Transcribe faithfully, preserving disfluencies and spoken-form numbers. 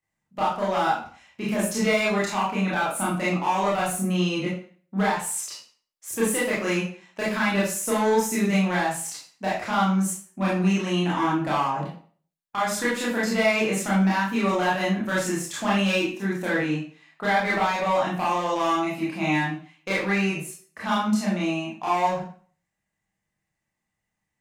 Buckle up, because today we're talking about something all of us need: rest. Specifically, the kind of soul-soothing rest that comes when we lean on God. Our scripture for today is from Matthew eleven, verses twenty-eight through thirty. Grab your Bible and follow along if you can. It reads, "Come to me, all